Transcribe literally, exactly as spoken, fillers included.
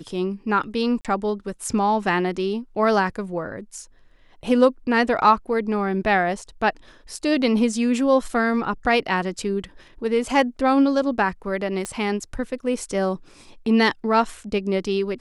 speaking, not being troubled with small vanity or lack of words. He looked neither awkward nor embarrassed, but stood in his usual firm, upright attitude, with his head thrown a little backward and his hands perfectly still, in that rough dignity which